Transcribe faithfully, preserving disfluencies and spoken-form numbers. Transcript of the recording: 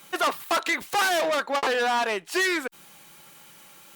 It's a fucking firework while you're at it! Jesus!